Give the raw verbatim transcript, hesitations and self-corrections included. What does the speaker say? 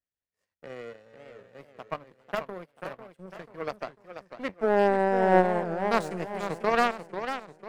Έχει τα πάνω και τα κάτω, έχει τραυματισμούς, έχει όλα αυτά. Λοιπόν, να συνεχίσω τώρα.